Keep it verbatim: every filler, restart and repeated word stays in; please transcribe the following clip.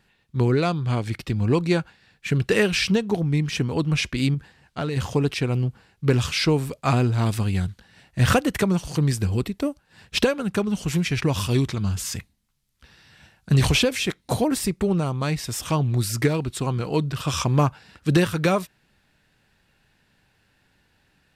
מעולם הוויקטימולוגיה, שמתאר שני גורמים שמאוד משפיעים על היכולת שלנו בלחשוב על העבריין. אחד, עד כמה אנחנו יכולים להזדהות איתו, שתיים, עד כמה אנחנו חושבים שיש לו אחריות למעשה. אני חושב שכל סיפור נעמה יששכר מוסגר בצורה מאוד חכמה, ודרך אגב,